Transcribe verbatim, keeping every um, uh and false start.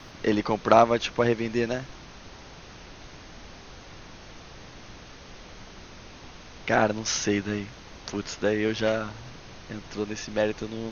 Ele comprava, tipo, pra revender, né? Cara, não sei daí. Putz, daí eu já entrou nesse mérito, eu não,